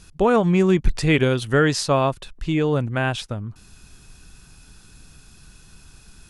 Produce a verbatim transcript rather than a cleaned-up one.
Boil mealy potatoes very soft, peel and mash them.